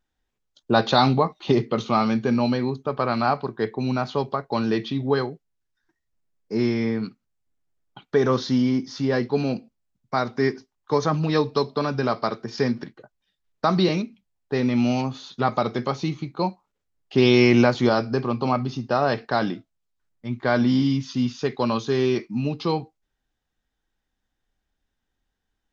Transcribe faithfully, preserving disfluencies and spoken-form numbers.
La changua, que personalmente no me gusta para nada porque es como una sopa con leche y huevo. eh, pero sí, sí hay como parte, cosas muy autóctonas de la parte céntrica. También tenemos la parte pacífico, que la ciudad de pronto más visitada es Cali. En Cali sí se conoce mucho